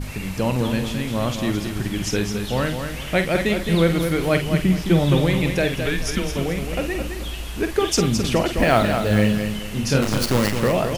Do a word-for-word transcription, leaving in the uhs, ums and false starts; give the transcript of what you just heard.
Don were mentioning last year was a pretty good season for him. Like, I think whoever, like, if he's still on the wing and David Booth's still on the wing, I think they've got some strike power out there in, in terms of scoring tries.